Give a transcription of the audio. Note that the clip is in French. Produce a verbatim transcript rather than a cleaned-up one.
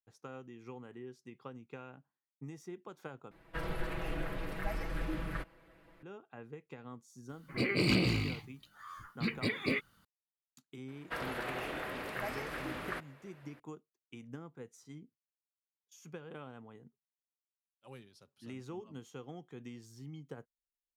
podcasteurs, des journalistes, des chroniqueurs. N'essayez pas de faire comme là, avec quarante-six ans de psychiatrie dans le corps et une qualité d'écoute et d'empathie supérieure à la moyenne. Ah oui, ça, ça Les autres ne seront que des imitateurs